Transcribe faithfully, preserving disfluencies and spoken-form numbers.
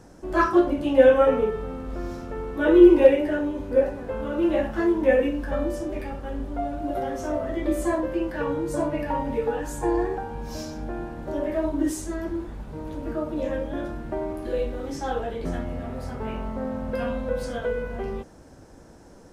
takut ditinggal Mami. Mami ninggalin kamu enggak? Mami nggak akan ninggalin kamu sampai kapanpun. Mami bakal selalu ada di samping kamu sampai kamu dewasa, sampai kamu besar, sampai kamu punya anak. Doain Mami selalu ada di samping kamu sampai kamu selalu bahagia.